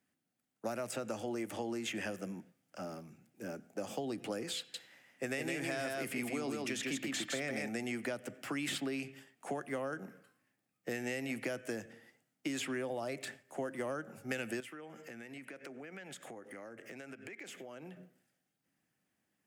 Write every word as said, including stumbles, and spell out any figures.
Right outside the Holy of Holies, you have the, um, uh, the holy place. And then, and then you, you have, have, if you if will, you just, just keep, keep expanding. expanding. Then you've got the priestly courtyard. And then you've got the Israelite courtyard, men of Israel. And then you've got the women's courtyard. And then the biggest one